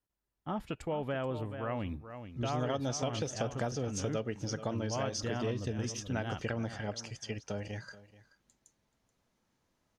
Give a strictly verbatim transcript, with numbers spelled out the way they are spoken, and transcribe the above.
After twelve hours of rowing, Международное сообщество отказывается одобрить незаконную израильскую деятельность на оккупированных арабских территориях.